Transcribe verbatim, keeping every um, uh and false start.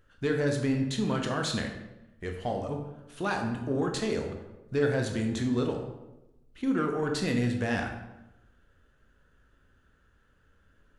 There has been too much arsenic. If hollow, flattened, or tailed, there has been too little. Pewter or tin is bad.